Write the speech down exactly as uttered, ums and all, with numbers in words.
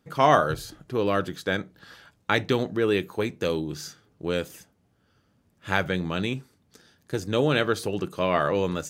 Cars, to a large extent, I don't really equate those with having money, because no one ever sold a car, oh, unless